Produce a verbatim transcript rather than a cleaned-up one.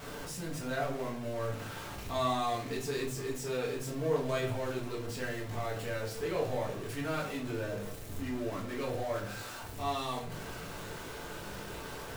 Listening to that one more. Um, it's a it's it's a it's a more lighthearted libertarian podcast. They go hard. If you're not into that, you won. They go hard. Um,